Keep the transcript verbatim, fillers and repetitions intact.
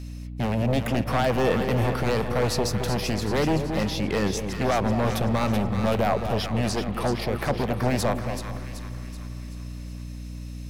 you know, uniquely private in, in her creative process until she's ready, and she is. Iwata Motomami, no doubt, pushed music and culture a couple of degrees off.